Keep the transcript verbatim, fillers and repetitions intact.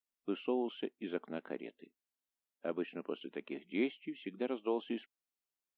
высовывался из окна кареты. Обычно после таких действий всегда раздавался испуг.